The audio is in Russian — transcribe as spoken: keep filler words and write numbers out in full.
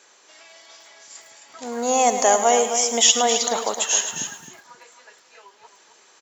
не давай смешно если хочешь